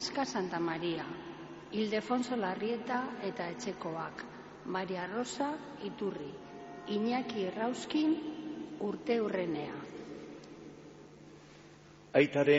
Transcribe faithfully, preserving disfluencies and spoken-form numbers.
Francesca Santa Maria, Ildefonso Larrieta eta etxekoak, Maria Rosa Iturri, Iñaki Errauskin, Urte Urrenea. Aitaren